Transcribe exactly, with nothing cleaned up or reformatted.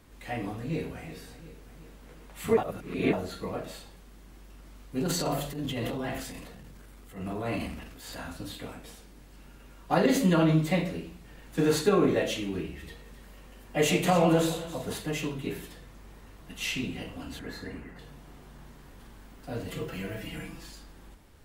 came on the airwaves, free of ear's gripes, with a soft and gentle accent from the land of stars and stripes. I listened on intently to the story that she weaved, as she told us of the special gift that she had once received. A little pair of earrings.